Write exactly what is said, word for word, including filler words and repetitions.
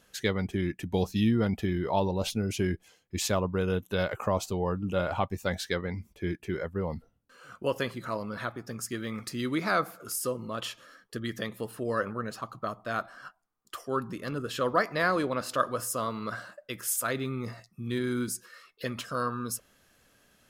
Thanksgiving to to both you and to all the listeners who who celebrated uh, across the world. Uh, happy Thanksgiving to to everyone. Well, thank you, Colin, and happy Thanksgiving to you. We have so much to be thankful for, and we're going to talk about that toward the end of the show. Right now, we want to start with some exciting news in terms